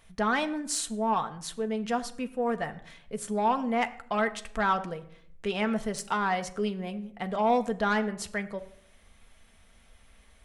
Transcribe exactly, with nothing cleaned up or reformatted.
diamond swan swimming just before them, its long neck arched proudly, the amethyst eyes gleaming, and all the diamond sprinkled